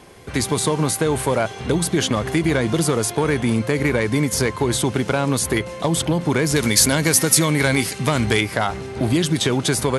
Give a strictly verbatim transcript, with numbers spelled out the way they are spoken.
Sposobnost EUFOR-a da uspješno aktivira i brzo rasporedi i integrira jedinice koje su u pripravnosti, a u sklopu rezervnih snaga stacioniranih van B i H. U vježbi će učestvovati